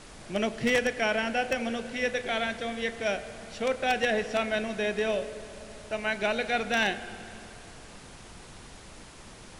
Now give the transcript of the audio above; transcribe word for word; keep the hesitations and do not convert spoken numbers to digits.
ਮਨੁੱਖੀ ਅਧਿਕਾਰਾਂ ਦਾ, ਅਤੇ ਮਨੁੱਖੀ ਅਧਿਕਾਰਾਂ 'ਚੋਂ ਵੀ ਇੱਕ ਛੋਟਾ ਜਿਹਾ ਹਿੱਸਾ ਮੈਨੂੰ ਦੇ ਦਿਓ ਤਾਂ ਮੈਂ ਗੱਲ ਕਰਦਾ